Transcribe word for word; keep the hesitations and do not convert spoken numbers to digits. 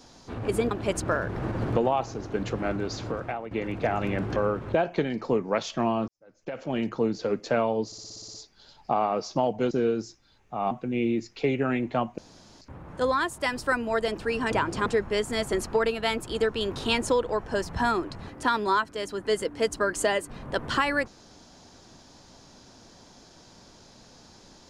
is in Pittsburgh. The loss has been tremendous for Allegheny County and Berg. That could include restaurants. That definitely includes hotels, uh, small businesses, uh, companies, catering companies. The loss stems from more than three hundred downtown business and sporting events either being canceled or postponed. Tom Loftus with Visit Pittsburgh says the Pirates